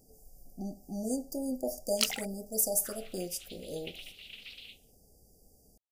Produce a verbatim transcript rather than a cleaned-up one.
muito importante para mim o processo terapêutico. Eu